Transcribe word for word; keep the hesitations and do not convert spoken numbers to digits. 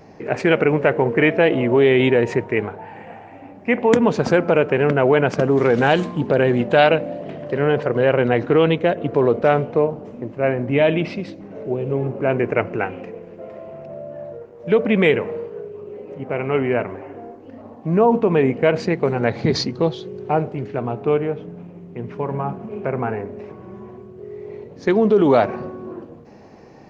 Hacía una pregunta concreta y voy a ir a ese tema. ¿Qué podemos hacer para tener una buena salud renal y para evitar tener una enfermedad renal crónica y por lo tanto entrar en diálisis o en un plan de trasplante? Lo primero, y para no olvidarme, no automedicarse con analgésicos antiinflamatorios en forma permanente. Segundo lugar,